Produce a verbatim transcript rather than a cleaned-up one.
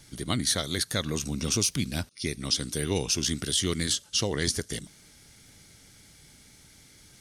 de Manizales, Carlos Muñoz Ospina, quien nos entregó sus impresiones sobre este tema.